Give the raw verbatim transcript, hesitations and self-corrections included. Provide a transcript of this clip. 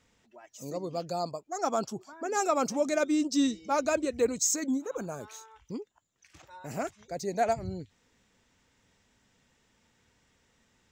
nga bwe bagamba banga abantu mananga abantu bogera bingi bagambye eddeno Kisenyi ne banaki hmm? aha kati endala mm.